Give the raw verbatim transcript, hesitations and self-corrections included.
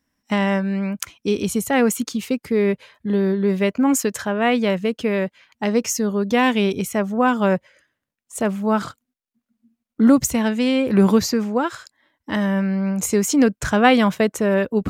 Euh, et, et c'est ça aussi qui fait que le, le vêtement se travaille avec, euh, avec ce regard et, et savoir, euh, savoir l'observer, le recevoir. Euh, c'est aussi notre travail en fait euh, au